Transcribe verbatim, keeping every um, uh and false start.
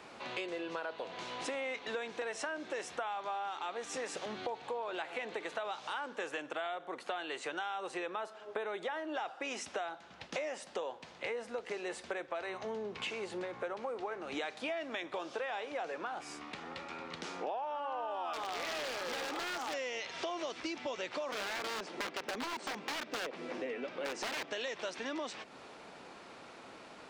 en el maratón. Sí, lo interesante estaba a veces un poco la gente que estaba antes de entrar porque estaban lesionados y demás, pero ya en la pista esto es lo que les preparé, un chisme pero muy bueno. ¿Y a quién me encontré ahí además? ¡Oh! Y además de todo tipo de corredores, porque también son parte de, de ser atletas, tenemos